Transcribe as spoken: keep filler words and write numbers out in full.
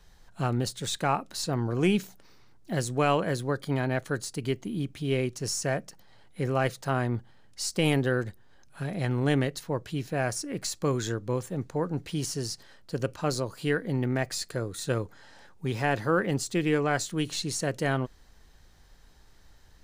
uh, Mister Scott some relief, as well as working on efforts to get the E P A to set a lifetime standard uh, and limit for P FAS exposure, both important pieces to the puzzle here in New Mexico. So we had her in studio last week. She sat down